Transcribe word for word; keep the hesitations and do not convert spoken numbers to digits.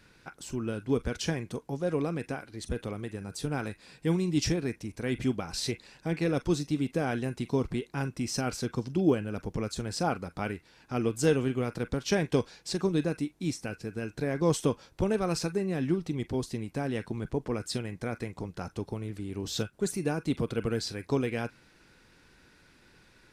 sul due per cento, ovvero la metà rispetto alla media nazionale, e un indice R T tra i più bassi. Anche la positività agli anticorpi anti-SARS-CoV due nella popolazione sarda, pari allo zero virgola tre per cento, secondo i dati Istat del tre agosto, poneva la Sardegna agli ultimi posti in Italia come popolazione entrata in contatto con il virus. Questi dati potrebbero essere collegati